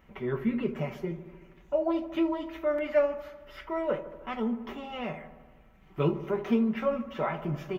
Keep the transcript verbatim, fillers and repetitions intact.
I care if you get tested. I'll wait two weeks for results. Screw it. I don't care. Vote for King Trump so I can stay